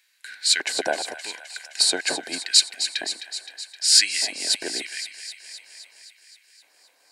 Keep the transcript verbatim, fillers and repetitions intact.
Search for that book. The search will be disappointing. Seeing is believing.